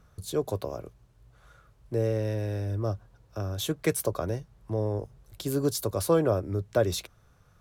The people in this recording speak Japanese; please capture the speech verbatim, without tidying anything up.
そっちを断る。でまああ出血とかね、もう傷口とかそういうのは塗ったりし